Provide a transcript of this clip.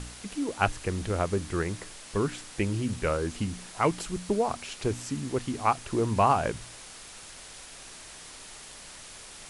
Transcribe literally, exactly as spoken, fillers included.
If you ask him to have a drink, first thing he does, he outs with the watch to see what he ought to imbibe.